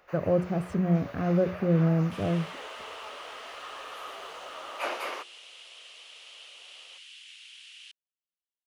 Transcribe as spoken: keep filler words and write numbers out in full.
the Old Testament, I look through the lens of